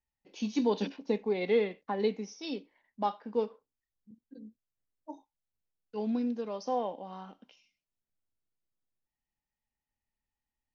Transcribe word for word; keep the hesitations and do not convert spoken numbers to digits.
뒤집어줘야 되고 애를 달래듯이 막 그걸 어, 너무 힘들어서 와